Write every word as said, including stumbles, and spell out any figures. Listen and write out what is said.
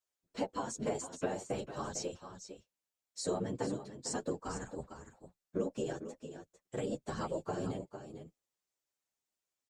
Peppa's best birthday party. Suomentanut Satu Karhu. Lukijat Riitta Havukainen.